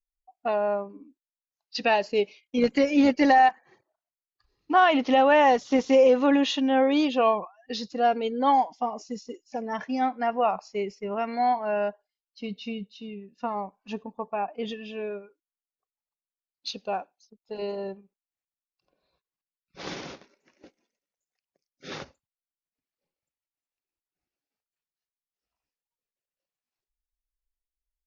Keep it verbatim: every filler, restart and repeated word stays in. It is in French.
Euh, je sais pas, c'est, il était, il était là. Non, il était là, ouais, c'est c'est evolutionary, genre, j'étais là, mais non, enfin, c'est c'est- ça n'a rien à voir. C'est c'est vraiment, euh, tu tu tu, enfin, je comprends pas. Et je je je sais pas, c'était.